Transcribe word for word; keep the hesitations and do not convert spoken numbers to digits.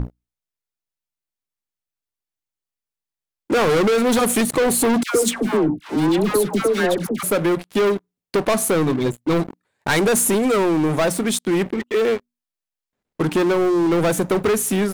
Não, eu mesmo já fiz consultas, tipo, pra saber o que eu tô passando, mas não, ainda assim não, não vai substituir porque, porque não, não vai ser tão preciso